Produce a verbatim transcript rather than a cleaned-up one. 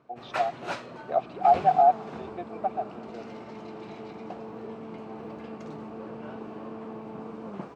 Status, der auf die eine Art geregelt und behandelt wird.